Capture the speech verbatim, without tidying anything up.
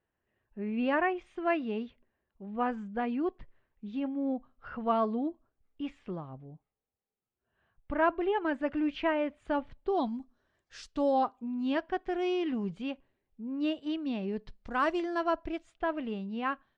верой своей воздают Ему хвалу и славу. Проблема заключается в том, что некоторые люди не имеют правильного представления